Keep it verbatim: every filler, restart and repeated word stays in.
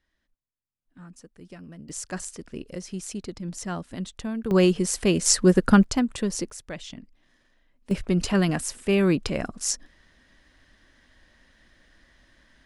answered the young man disgustedly as he seated himself and turned away his face with a contemptuous expression. "They've been telling us fairy tales."